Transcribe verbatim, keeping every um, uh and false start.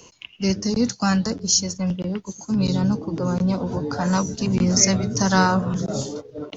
Leta y'u Rwanda ishyize imbere gukumira no kugabanya ubukana bw'ibiza bitaraba